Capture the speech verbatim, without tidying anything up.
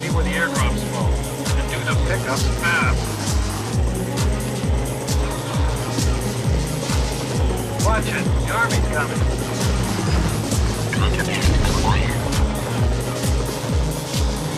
where the airdrops fall and do the pickups fast. Watch it, the Army's coming. Contact quiet.